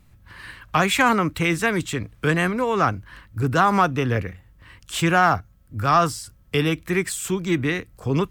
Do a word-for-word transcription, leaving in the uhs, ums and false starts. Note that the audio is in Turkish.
Ayşe Hanım teyzem için önemli olan gıda maddeleri, kira, gaz, elektrik, su gibi konut